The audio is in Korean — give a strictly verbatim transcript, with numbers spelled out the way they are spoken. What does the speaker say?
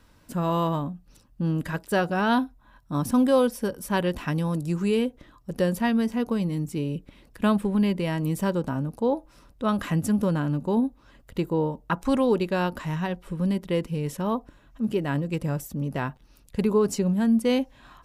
그래서 음, 각자가 어, 선교사를 다녀온 이후에 어떤 삶을 살고 있는지 그런 부분에 대한 인사도 나누고 또한 간증도 나누고 그리고 앞으로 우리가 가야 할 부분들에 대해서 함께 나누게 되었습니다. 그리고 지금 현재